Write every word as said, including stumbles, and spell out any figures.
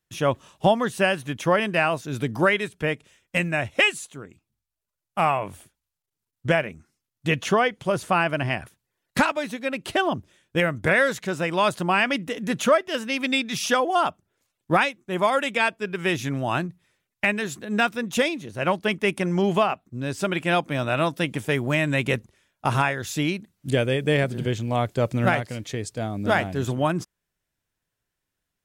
show. Homer says Detroit and Dallas is the greatest pick in the history of betting. Detroit plus five and a half. Cowboys are going to kill them. They're embarrassed because they lost to Miami. D- Detroit doesn't even need to show up, right? They've already got the division won, and there's nothing changes. I don't think they can move up. Somebody can help me on that. I don't think if they win, they get a higher seed. Yeah, they, they have the division locked up, and they're right. not going to chase down the Right, Niners. There's a one